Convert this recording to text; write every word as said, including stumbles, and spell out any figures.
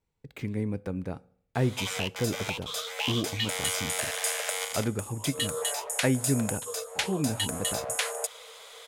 ꯆꯠꯈ꯭ꯔꯤꯉꯩ ꯃꯇꯝꯗ ꯑꯩꯒꯤ ꯁꯥꯏꯀꯜ ꯑꯗꯨꯗ ꯎ ꯑꯃ ꯇꯥꯁꯤꯟꯈꯤ, ꯑꯗꯨꯒ ꯍꯧꯖꯤꯛꯅ ꯑꯩ ꯌꯨꯝꯗ ꯈꯣꯡꯅ ꯍꯟꯕ ꯇꯥꯔꯦ꯫